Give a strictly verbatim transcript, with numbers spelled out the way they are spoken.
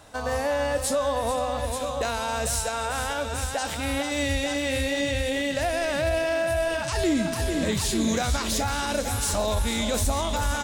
تو دستم دخیله علی ای شور محشر ساقی و ساغر